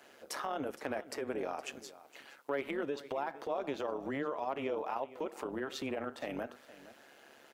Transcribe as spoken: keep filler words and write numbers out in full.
a ton of connectivity options. Right here, this black plug is our rear audio output for rear seat entertainment.